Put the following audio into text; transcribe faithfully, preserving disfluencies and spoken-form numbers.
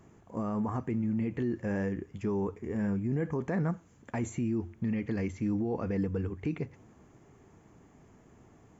वहाँ पे न्यूनेटल जो यूनिट होता है ना, आईसीयू, न्यूनेटल आईसीयू, वो अवेलेबल हो, ठीक है।